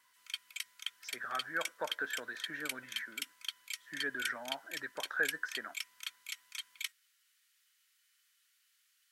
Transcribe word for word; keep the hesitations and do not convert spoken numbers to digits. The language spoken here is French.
Ses gravures portent sur des sujets religieux, sujets de genre et des portraits excellents.